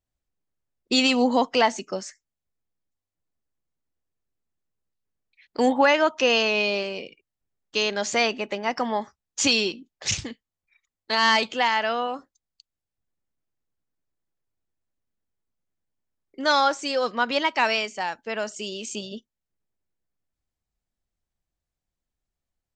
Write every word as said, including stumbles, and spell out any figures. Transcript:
Y dibujos clásicos. Un juego que, que no sé, que tenga como... Sí. Ay, claro. No, sí, o más bien la cabeza, pero sí, sí.